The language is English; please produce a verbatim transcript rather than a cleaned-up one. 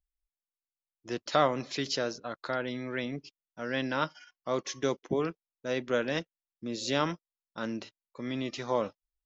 The town features a curling rink, arena, outdoor pool, library, museum and community hall.